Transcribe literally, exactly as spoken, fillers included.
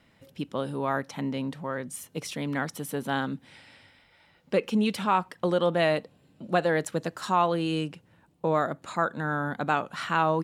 people who are tending towards extreme narcissism. But can you talk a little bit, whether it's with a colleague or a partner, about how